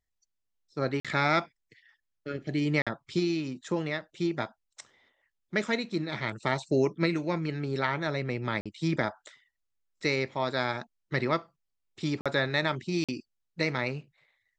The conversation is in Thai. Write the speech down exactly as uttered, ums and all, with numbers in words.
สวัสดีครับเออพอดีเนี่ยพี่ช่วงเนี้ยพี่แบบไม่ค่อยได้กินอาหารฟาสต์ฟู้ดไม่รู้ว่ามันมีร้านอะไรใหม่ๆที่แบบเจพอจะหมายถึงว่าพี่พอจะแนะนำพี่ได้ไหม